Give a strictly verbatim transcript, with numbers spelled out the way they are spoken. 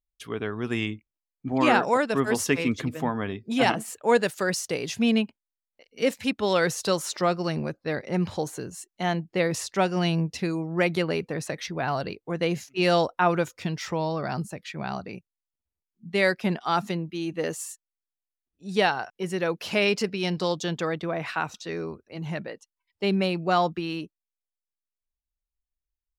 where they're really more yeah, or the approval first seeking stage conformity. Even. Yes, uh-huh. or the first stage, meaning if people are still struggling with their impulses and they're struggling to regulate their sexuality, or they feel out of control around sexuality, there can often be this, yeah, is it okay to be indulgent or do I have to inhibit? They may well be